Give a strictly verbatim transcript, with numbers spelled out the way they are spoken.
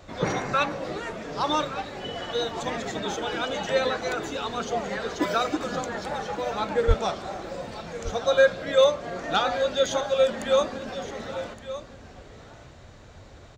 সন্তান আমার সংসদ সদস্য, মানে আমি যে এলাকায় আছি আমার সংসদ সদস্য, যার মতো সংসদ সদস্য পাওয়া ভাগ্যের ব্যাপার। সকলের প্রিয়, নারায়ণগঞ্জের সকলের প্রিয়